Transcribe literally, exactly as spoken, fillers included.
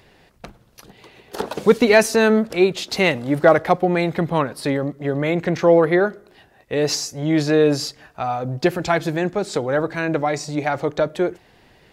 With the S M H ten, you've got a couple main components. So your, your main controller here, this uses uh, different types of inputs, so whatever kind of devices you have hooked up to it.